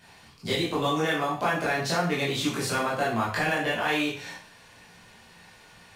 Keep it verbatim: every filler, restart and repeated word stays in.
Jadi pembangunan Mampan terancam dengan isu keselamatan makanan dan air.